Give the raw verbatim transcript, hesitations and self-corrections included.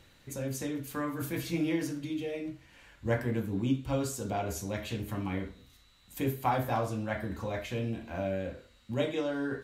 I've saved for over fifteen years of DJing. Record of the Week posts about a selection from my five thousand record collection. Uh, regular